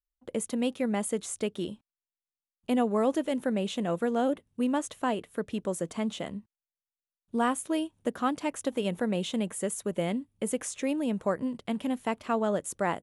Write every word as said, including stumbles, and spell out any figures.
is to make your message sticky. In a world of information overload, we must fight for people's attention. Lastly, the context of the information exists within is extremely important and can affect how well it spreads.